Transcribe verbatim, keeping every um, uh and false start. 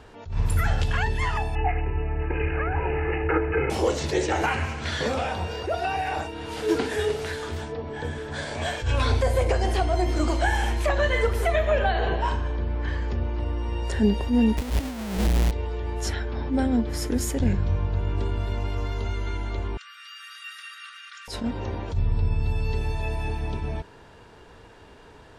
我去对象啦！어떤 생각은 자만을 부르고 자만의 욕심을 몰라요. 단 꿈은 참 허망하고 쓸쓸해요. 저